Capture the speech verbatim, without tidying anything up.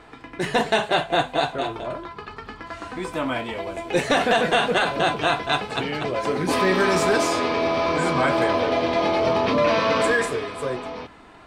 What? Whose dumb idea was it? So whose favorite is this? This is my favorite. Seriously, it's like...